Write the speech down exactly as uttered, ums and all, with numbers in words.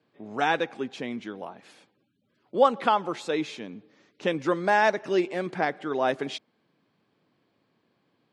radically change your life. One conversation can dramatically impact your life and